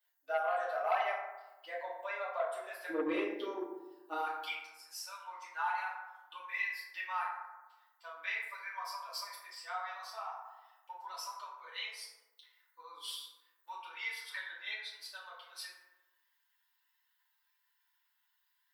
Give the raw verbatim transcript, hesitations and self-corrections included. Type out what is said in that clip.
da Radio Atalaia, que acompanham a partir deste momento a quinta sessão ordinária do mês de maio. Também fazer uma saudação especial à nossa população campoerense, os motoristas, os caminhoneiros que estão aqui na cidade.